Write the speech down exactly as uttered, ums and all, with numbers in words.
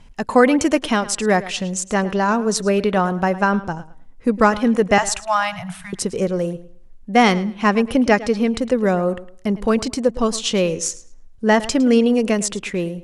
According to the Count's directions, Danglars was waited on by Vampa, who brought him the best wine and fruits of Italy. Then, having conducted him to the road and pointed to the post-chaise, left him leaning against a tree,